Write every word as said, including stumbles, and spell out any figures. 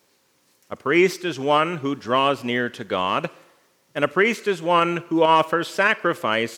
A priest is one who draws near to God, and a priest is one who offers sacrifice